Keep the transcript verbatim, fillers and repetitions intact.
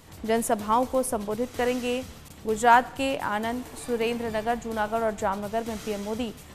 जनसभाओं को संबोधित करेंगे। गुजरात के आनंद, सुरेंद्र नगर, जूनागढ़ और जामनगर में पीएम मोदी